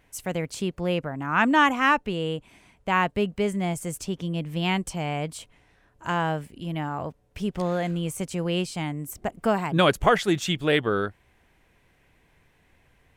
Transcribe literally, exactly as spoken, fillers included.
for their cheap labor. Now, I'm not happy that big business is taking advantage of, you know, people in these situations. But go ahead. No, it's partially cheap labor.